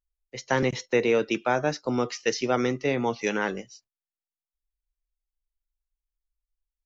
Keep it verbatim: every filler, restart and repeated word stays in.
Están estereotipadas como excesivamente emocionales.